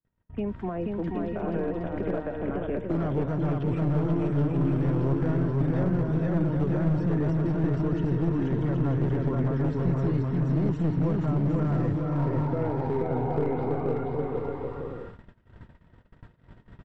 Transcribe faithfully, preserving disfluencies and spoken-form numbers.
Timp mai fugit câteva personaje. Un avocat al Uniunii Europeană condamnă puterea moldoveană să respecte procedurile chiar dacă reforma justiției nu suportă amânare.